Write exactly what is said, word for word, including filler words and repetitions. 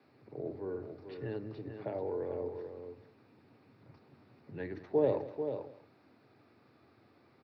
over ten to the power of negative twelve.